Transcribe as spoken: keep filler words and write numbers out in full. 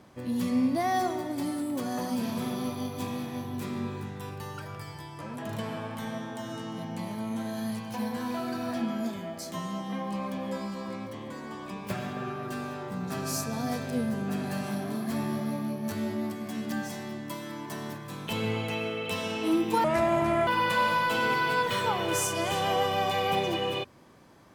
You know who I am. I know I can't let you just slide through my hands. And what